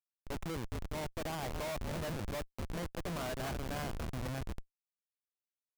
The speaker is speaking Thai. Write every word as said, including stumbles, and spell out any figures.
ขึ้นก็ได้ก็งั้นผมก็ไม่ไม่ต้องมานะหน้านะ